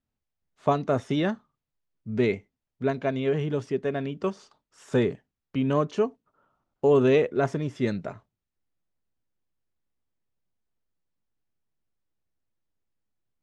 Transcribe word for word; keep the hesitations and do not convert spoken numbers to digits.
Fantasía. B. Blancanieves y los siete enanitos. C. Pinocho. O D. La Cenicienta.